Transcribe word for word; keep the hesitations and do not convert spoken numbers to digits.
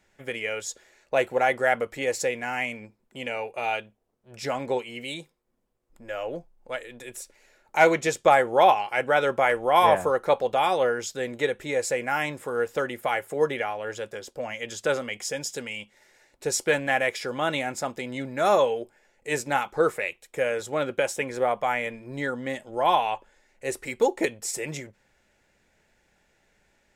videos. Like, would I grab a P S A nine, you know, uh, Jungle Eevee? No. It's, I would just buy raw. I'd rather buy raw yeah. for a couple dollars than get a P S A nine for thirty-five dollars, forty dollars at this point. It just doesn't make sense to me to spend that extra money on something you know is not perfect. Because one of the best things about buying near mint raw is people could send you